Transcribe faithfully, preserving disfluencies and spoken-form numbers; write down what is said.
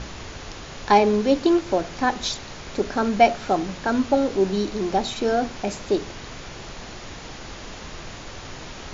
I am waiting for Taj to come back from Kampong Ubi Industrial Estate.